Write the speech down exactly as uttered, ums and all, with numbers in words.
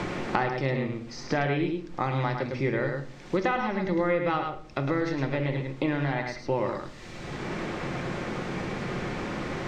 I can study on my computer without having to worry about a version of Internet Explorer.